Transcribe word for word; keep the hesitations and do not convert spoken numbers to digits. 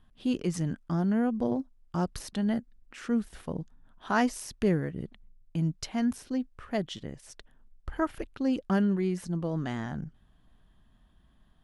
He is an honorable, obstinate, truthful, high-spirited, intensely prejudiced, perfectly unreasonable man.